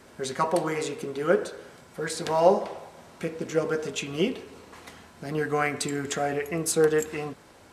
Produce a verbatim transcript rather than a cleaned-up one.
There's a couple ways you can do it. First of all, pick the drill bit that you need. Then you're going to try to insert it in